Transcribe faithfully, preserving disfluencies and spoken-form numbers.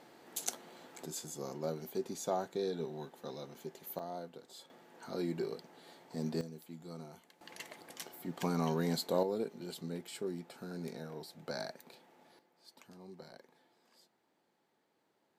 This is a eleven fifty socket. It'll work for eleven fifty-five. That's how you do it. And then if you're gonna, if you plan on reinstalling it, just make sure you turn the arrows back. Just turn them back.